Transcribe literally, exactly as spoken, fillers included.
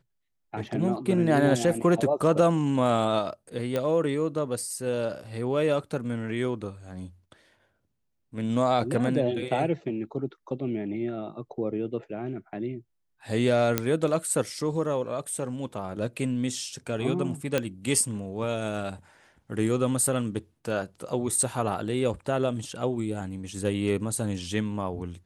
انت عشان نقدر ممكن، يعني انا اننا شايف يعني كرة خلاص. القدم آه، هي اه رياضة، بس آه، هواية اكتر من رياضة يعني، من نوع لا، كمان ده اللي انت ايه. عارف ان كرة القدم يعني هي اقوى رياضة في العالم حاليا. هي الرياضة الأكثر شهرة والأكثر متعة، لكن مش كرياضة اه. مفيدة للجسم، ورياضة مثلا بتقوي الصحة العقلية وبتاع، لا مش قوي يعني، مش زي مثلا الجيم أو